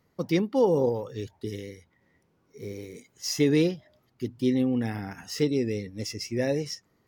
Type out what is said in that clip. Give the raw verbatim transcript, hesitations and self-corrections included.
Al mismo tiempo, este, eh, se ve que tiene una serie de necesidades